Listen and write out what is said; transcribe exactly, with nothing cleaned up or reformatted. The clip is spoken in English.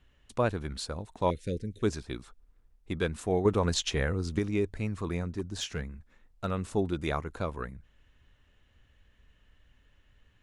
In spite of himself, Clark felt inquisitive. He bent forward on his chair as Villiers painfully undid the string and unfolded the outer covering.